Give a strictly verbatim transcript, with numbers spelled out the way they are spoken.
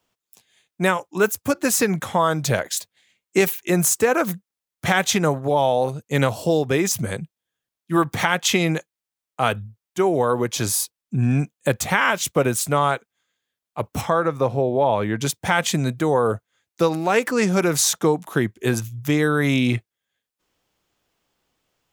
Now, let's put this in context. If instead of patching a wall in a whole basement, you were patching a door, which is n- attached, but it's not a part of the whole wall, you're just patching the door, the likelihood of scope creep is very